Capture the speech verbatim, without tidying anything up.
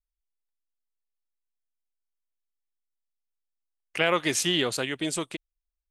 Claro que sí, o sea, yo pienso que